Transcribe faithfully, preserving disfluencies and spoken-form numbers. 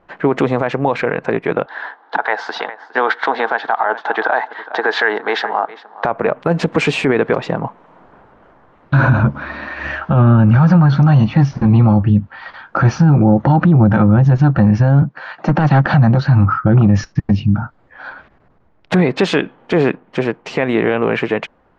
如果重刑犯是陌生人，他就觉得他该死刑；如果重刑犯是他儿子，他觉得哎，这个事儿也没什么大不了。那这不是虚伪的表现吗？呃，你要这么说，那也确实没毛病。可是我包庇我的儿子，这本身在大家看来都是很合理的事情吧？对，这是这是这是天理人伦是人，